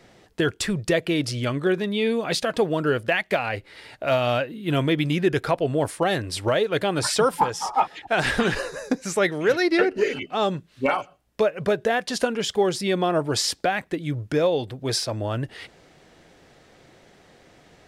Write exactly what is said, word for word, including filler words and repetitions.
they're two decades younger than you, I start to wonder if that guy, uh, you know, maybe needed a couple more friends, right? Like on the surface, it's like, really, dude? Um, yeah. But, but that just underscores the amount of respect that you build with someone.